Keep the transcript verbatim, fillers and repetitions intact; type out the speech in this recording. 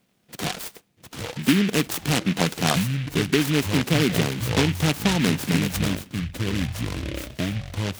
Beam Experten-Podcast für Business Intelligence und Performance Management.